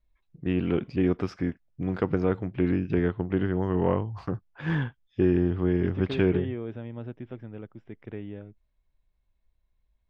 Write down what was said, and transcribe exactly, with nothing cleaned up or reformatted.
Y, lo- y hay otras que nunca pensaba cumplir y llegué a cumplir y fue como, wow. Eh, ¿Y fue, usted fue cree que le chévere. dio esa misma satisfacción de la que usted creía?